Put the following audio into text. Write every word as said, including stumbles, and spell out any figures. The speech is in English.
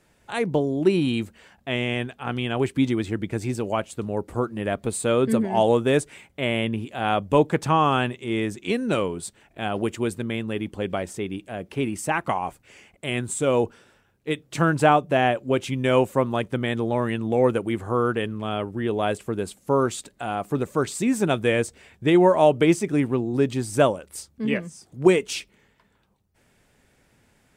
I believe, and I mean, I wish B J was here because he's watched the more pertinent episodes mm-hmm. of all of this, and uh, Bo-Katan is in those, uh, which was the main lady played by Sadie, uh, Katie Sackhoff, and so it turns out that what you know from like the Mandalorian lore that we've heard and uh, realized for this first, uh, for the first season of this, they were all basically religious zealots. Mm-hmm. Yes, which.